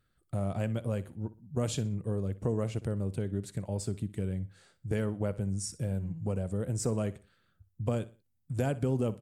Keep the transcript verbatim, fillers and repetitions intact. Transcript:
Uh, I met like R- Russian or like pro-Russia paramilitary groups can also keep getting their weapons and mm. whatever. And so like, but that buildup